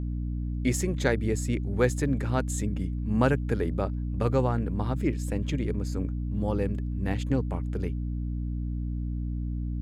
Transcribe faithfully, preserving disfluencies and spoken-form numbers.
ꯏꯁꯤꯡꯆꯥꯏꯕꯤ ꯑꯁꯤ ꯋꯦꯁꯇꯔꯟ ꯘꯥꯠꯁꯤꯡꯒꯤ ꯃꯔꯛꯇ ꯂꯩꯕ ꯚꯒꯋꯥꯟ ꯃꯍꯥꯚꯤꯔ ꯁꯦꯡꯆꯨꯔꯤ ꯑꯃꯁꯨꯡ ꯃꯣꯂꯦꯝ ꯅꯦꯁꯅꯦꯜ ꯄꯥꯔꯛꯇ ꯂꯩ꯫